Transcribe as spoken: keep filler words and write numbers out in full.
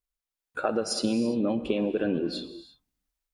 Cada sino não queima o granizo.